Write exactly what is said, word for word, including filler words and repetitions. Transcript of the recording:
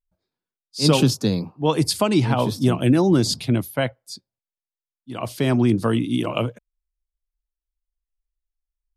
Interesting. So, well, it's funny how, you know, an illness can affect, you know, a family in very, you know, a,